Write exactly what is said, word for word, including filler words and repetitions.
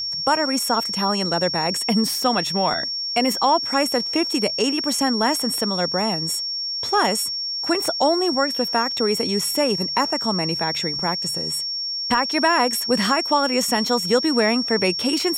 buttery soft Italian leather bags, and so much more. And is all priced at fifty to eighty percent less than similar brands. Plus, Quince only works with factories that use safe and ethical manufacturing practices. Pack your bags with high-quality essentials you'll be wearing for vacations